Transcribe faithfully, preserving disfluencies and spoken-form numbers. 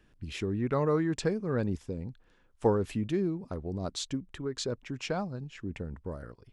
Be sure you don't owe your tailor anything, for if you do, I will not stoop to accept your challenge," returned Brierly.